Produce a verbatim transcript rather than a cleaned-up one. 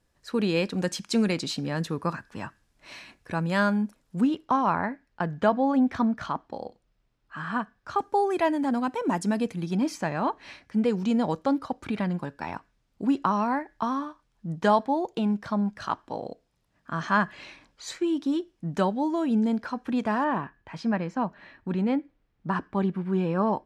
소리에 좀 더 집중을 해주시면 좋을 것 같고요. 그러면 We are a double income couple. 아, couple이라는 단어가 맨 마지막에 들리긴 했어요. 근데 우리는 어떤 커플이라는 걸까요? We are a double income couple. 아하, 수익이 더블로 있는 커플이다. 다시 말해서 우리는 맞벌이 부부예요.